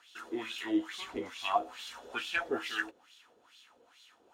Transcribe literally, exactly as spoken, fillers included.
uh, the temperature